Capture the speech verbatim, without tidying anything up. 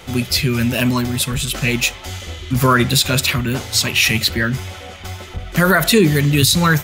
week two in the M L A resources page. We've already discussed how to cite Shakespeare. Paragraph two, you're going to do a similar